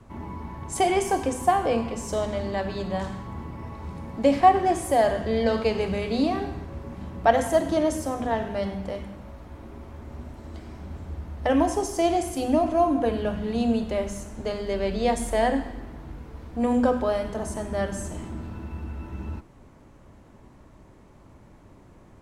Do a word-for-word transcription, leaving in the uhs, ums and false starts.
Ser eso que saben que son en la vida. Dejar de ser lo que deberían para ser quienes son realmente. Hermosos seres, si no rompen los límites del debería ser, nunca pueden trascenderse.